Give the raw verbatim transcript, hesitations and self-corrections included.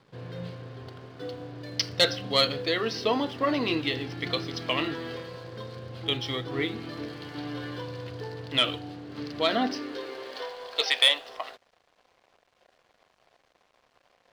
That's why there is so much running in games, because it's fun. Don't you agree? No. Why not? Because it ain't fun.